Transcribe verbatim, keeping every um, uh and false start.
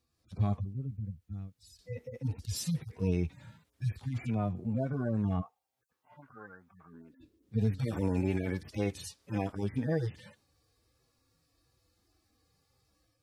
to talk a little bit about, and specifically, this question of whether or not temporary government that is given in the United States in operation areas